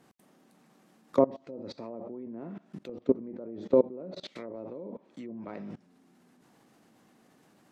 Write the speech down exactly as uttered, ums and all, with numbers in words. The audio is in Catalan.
Consta de sala-cuina, dos dormitoris dobles, rebedor i un bany.